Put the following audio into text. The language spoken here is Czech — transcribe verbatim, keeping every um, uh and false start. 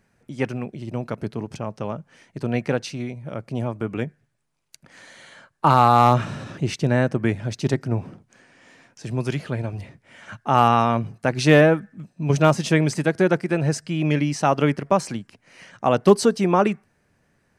jednu jedinou kapitolu, přátelé. Je to nejkratší kniha v Bibli. A ještě ne, to by, až ti řeknu. Jsi moc rychlej na mě. A takže možná si člověk myslí, tak to je taky ten hezký, milý sádrový trpaslík. Ale to, co ti malí